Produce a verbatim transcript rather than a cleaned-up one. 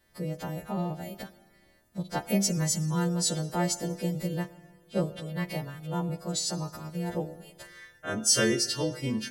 jotain aaveita, mutta ensimmäisen maailmansodan taistelukentillä joutui näkemään lammikoissa makaavia ruumiita. And so it's Tolkien